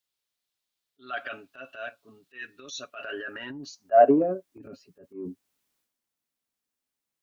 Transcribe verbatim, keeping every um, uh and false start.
La cantata conté dos aparellaments d'ària i recitatiu.